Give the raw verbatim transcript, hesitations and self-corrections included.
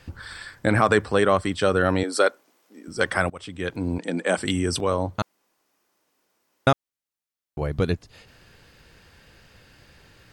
and how they played off each other. I mean, is that is that kind of what you get in, in F E as well? Way, but it's